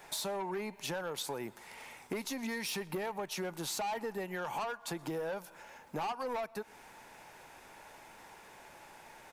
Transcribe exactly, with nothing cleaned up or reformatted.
so reap generously. Each of you should give what you have decided in your heart to give, not reluctant.